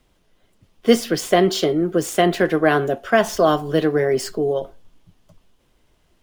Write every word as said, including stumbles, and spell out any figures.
This recension was centered around the Preslav Literary School.